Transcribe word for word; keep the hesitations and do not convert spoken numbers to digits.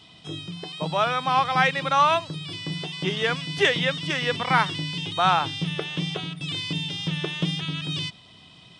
បើវិលមកកន្លែងនេះម្ដងជាយាមជាយាមជាយាមប្រាស់បាទ